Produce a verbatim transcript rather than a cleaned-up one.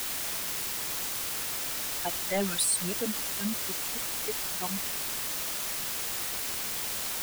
But there were certain unprotected long